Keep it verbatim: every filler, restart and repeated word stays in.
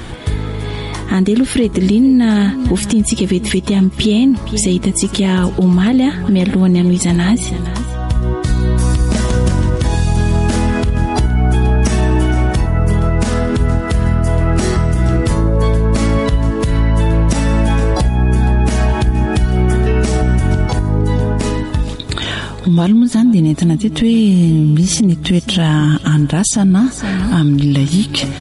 Andelo Fredeline ho fitiantsika vetivety amin'ny piaino izay hitantsika omaly a mialohany anohizana azy. Omaly moa zany dia nentina teto hoe misy ny toetra andrasana amin'ny laika.